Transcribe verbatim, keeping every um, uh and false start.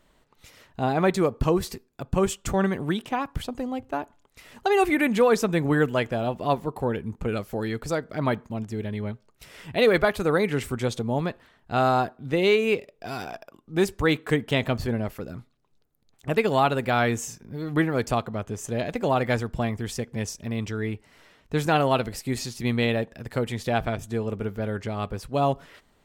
Uh, I might do a post a post tournament recap or something like that. Let me know if you'd enjoy something weird like that. I'll, I'll record it and put it up for you because I, I might want to do it anyway. Anyway, back to the Rangers for just a moment. Uh, they uh, this break could, can't come soon enough for them. I think a lot of the guys, we didn't really talk about this today. I think a lot of guys are playing through sickness and injury. There's not a lot of excuses to be made. I, the coaching staff has to do a little bit of a better job as well.